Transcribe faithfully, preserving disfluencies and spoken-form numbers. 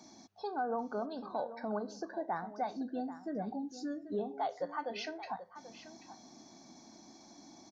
天鹅绒革命后成为斯柯达在一边私人公司，也改革它的生产。